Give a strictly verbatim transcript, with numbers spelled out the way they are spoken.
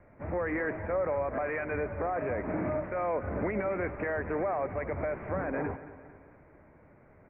Four years total by the end of this project. So we know this character well. It's like a best friend. And